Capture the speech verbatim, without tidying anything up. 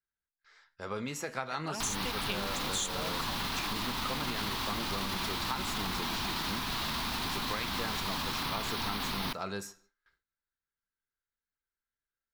Ja, bei mir ist ja gerade anders. Ich habe ja nicht mit Comedy angefangen, sondern mit so Tanzen und so Geschichten. Und so Breakdance und auf der Straße tanzen und alles.